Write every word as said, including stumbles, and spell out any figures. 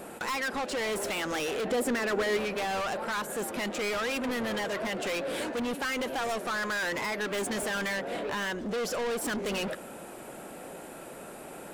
Agriculture is family. It doesn't matter where you go across this country or even in another country. When you find a fellow farmer or an agribusiness owner, um, there's always something in